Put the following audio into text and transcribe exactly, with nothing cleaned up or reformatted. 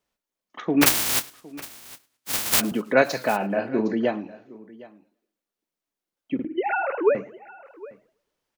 พรุ่งวันหยุดราชการนะรู้หรือยังหยุดยาว